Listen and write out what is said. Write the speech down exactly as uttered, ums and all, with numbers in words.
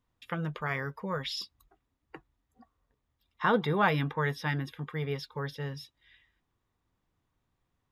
from the prior course. How do I import assignments from previous courses?